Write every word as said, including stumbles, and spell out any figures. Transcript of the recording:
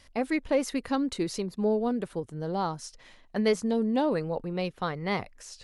Every place we come to seems more wonderful than the last, and there's no knowing what we may find next.